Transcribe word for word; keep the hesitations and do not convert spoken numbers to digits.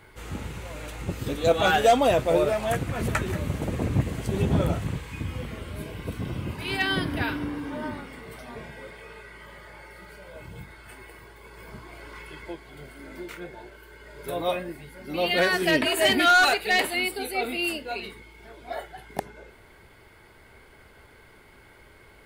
Jadi a partir de amanhã, a partir de amanhã começa a ter. Bianca! Bianca, dezenove, trezentos e vinte.